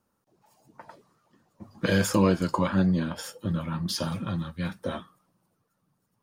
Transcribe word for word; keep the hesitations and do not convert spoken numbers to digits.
Beth oedd y gwahaniaeth yn yr amser anafiadau?